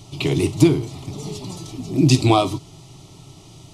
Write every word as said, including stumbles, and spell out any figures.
Que les deux. Dites-moi, vous...